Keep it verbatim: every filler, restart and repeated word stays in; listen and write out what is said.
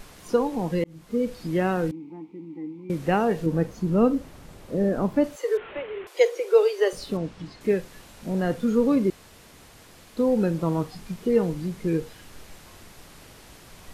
sans en réalité qui a une vingtaine d'années d'âge au maximum. Euh, en fait, c'est le fait d'une catégorisation, puisque on a toujours eu des taux, même dans l'Antiquité, on dit que